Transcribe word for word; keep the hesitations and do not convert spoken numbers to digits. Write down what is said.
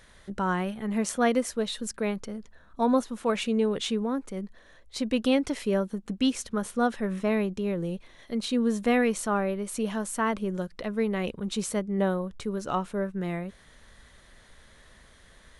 By, and her slightest wish was granted. Almost before she knew what she wanted, she began to feel that the beast must love her very dearly, and she was very sorry to see how sad he looked every night when she said no to his offer of marriage.